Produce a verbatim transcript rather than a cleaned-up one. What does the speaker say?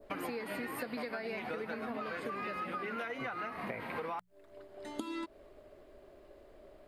C S C सभी जगह ये एक्टिविटीज हम लोग शुरू करते हैं।